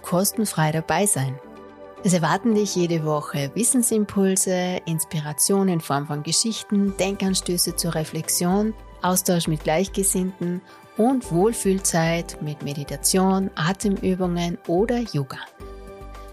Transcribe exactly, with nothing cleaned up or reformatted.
kostenfrei dabei sein. Es erwarten dich jede Woche Wissensimpulse, Inspiration in Form von Geschichten, Denkanstöße zur Reflexion, Austausch mit Gleichgesinnten und Wohlfühlzeit mit Meditation, Atemübungen oder Yoga.